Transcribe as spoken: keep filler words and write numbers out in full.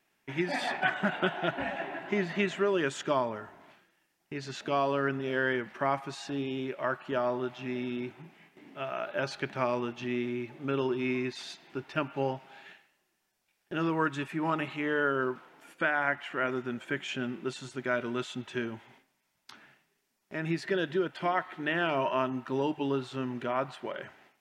He's, he's, he's really a scholar. He's a scholar in the area of prophecy, archaeology, uh, eschatology, Middle East, the temple. In other words, if you want to hear fact rather than fiction, this is the guy to listen to. And he's going to do a talk now on globalism God's way.